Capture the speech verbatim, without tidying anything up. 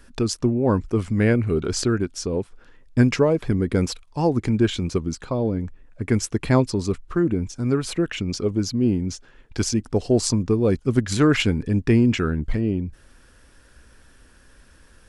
does the warmth of manhood assert itself and drive him against all the conditions of his calling, against the counsels of prudence and the restrictions of his means, to seek the wholesome delight of exertion in danger and pain.